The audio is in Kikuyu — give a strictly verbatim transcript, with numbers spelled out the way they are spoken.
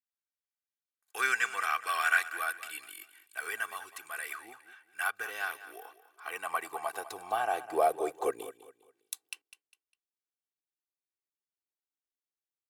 Uyu ni muramba wa rangi wa green na wena mahuti maraihu na mbere yaguo hari na marigo matatu ma rangi wa ngoikoni.